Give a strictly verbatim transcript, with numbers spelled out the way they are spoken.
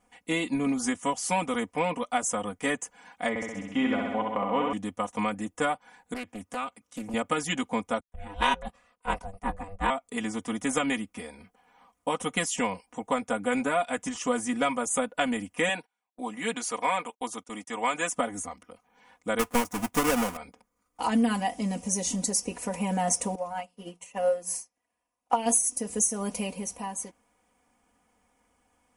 et nous nous efforçons de répondre à sa requête, a expliqué la porte-parole du département d'État, répétant qu'il n'y a pas eu de contact entre Ntaganda et les autorités américaines. Autre question, pourquoi Ntaganda a-t-il choisi l'ambassade américaine au lieu de se rendre aux autorités rwandaises, par exemple? La réponse de Victoria Noland. I'm not in a position to speak for him as to why he chose us to facilitate his passage.